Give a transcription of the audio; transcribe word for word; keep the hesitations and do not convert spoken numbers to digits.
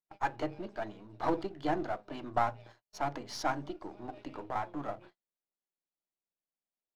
आध्यात्मिक अनि भौतिक ज्ञान र प्रेमवाद साथै शान्तिको मुक्तिको बाटो र